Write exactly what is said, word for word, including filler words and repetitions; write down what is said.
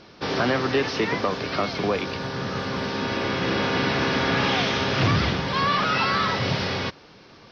I never did see the boat that caused the wake.